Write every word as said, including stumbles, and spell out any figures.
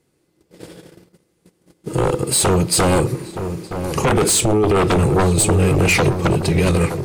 Uh, so it's uh, quite a bit smoother than it was when I initially put it together.